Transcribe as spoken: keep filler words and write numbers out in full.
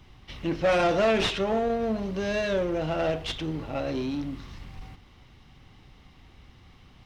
And Father strong their hearts to hide.